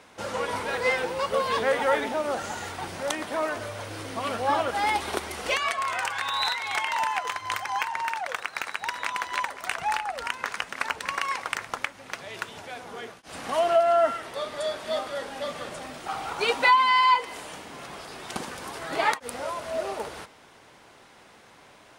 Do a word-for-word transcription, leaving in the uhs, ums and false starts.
Hey, get ready to counter. Get ready to counter. Counter, counter.